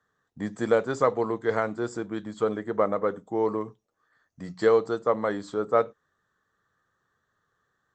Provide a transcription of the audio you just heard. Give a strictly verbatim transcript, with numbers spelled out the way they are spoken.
Ditsela tse sa bolokehang tse sebediswang le ke bana ba dikolo, ditjeo tse tsamaiso tsa